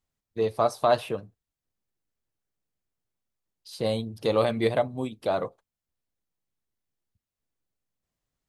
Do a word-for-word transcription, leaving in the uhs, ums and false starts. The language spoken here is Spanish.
de fast fashion, Shane, que los envíos eran muy caros.